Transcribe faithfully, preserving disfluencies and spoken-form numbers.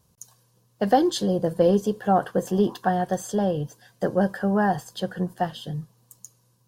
Eventually the Vesey plot was leaked by other slaves that were coerced to confession.